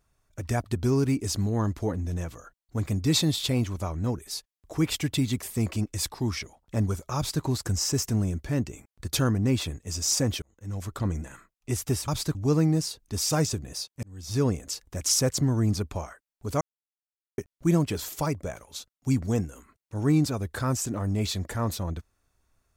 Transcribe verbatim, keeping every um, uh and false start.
Adaptability is more important than ever. When conditions change without notice, quick strategic thinking is crucial. And with obstacles consistently impending, determination is essential in overcoming them. It's this obstacle willingness, decisiveness, and resilience that sets Marines apart. With our we don't just fight battles, we win them. Marines are the constant our nation counts on to